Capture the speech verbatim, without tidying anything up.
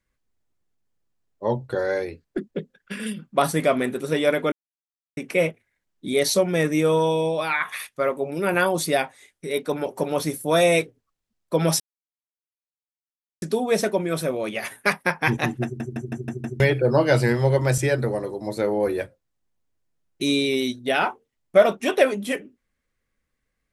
Ok. básicamente. Entonces yo recuerdo que, y eso me dio, ah, pero como una náusea, eh, como, como si fue, como si tú hubiese comido cebolla. Viste, ¿no? Que así mismo que me siento cuando como cebolla. Y ya, pero yo te, yo-